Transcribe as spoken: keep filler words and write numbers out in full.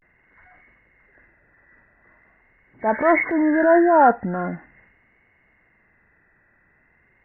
Да просто невероятно!